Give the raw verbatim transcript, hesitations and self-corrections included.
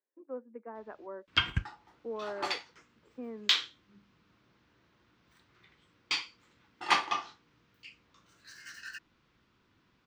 I think those are the guys that work for Kim's.